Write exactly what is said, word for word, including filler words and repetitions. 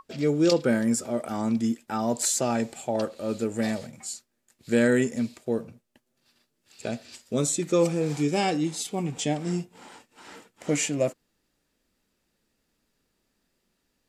your wheel bearings are on the outside part of the railings. Very important. Okay. Once you go ahead and do that, you just want to gently push your left